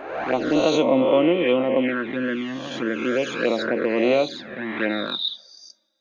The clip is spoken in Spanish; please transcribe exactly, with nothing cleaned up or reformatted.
La junta se compone de una combinación de miembros elegidos de las categorías mencionadas.